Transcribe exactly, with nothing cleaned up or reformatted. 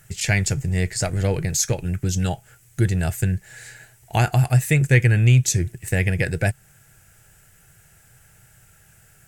change something here, because that result against Scotland was not good enough, and I, I think they're going to need to if they're going to get the best.